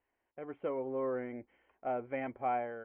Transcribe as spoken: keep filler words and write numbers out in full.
ever so alluring uh, vampire